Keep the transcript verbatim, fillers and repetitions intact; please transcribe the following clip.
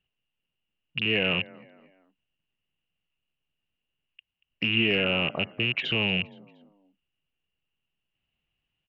Yeah. Yeah, I think so.